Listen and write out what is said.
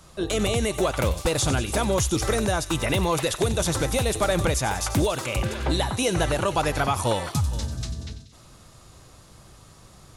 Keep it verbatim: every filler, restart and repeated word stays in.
eme ene cuatro. Personalizamos tus prendas y tenemos descuentos especiales para empresas. Worken, la tienda de ropa de trabajo.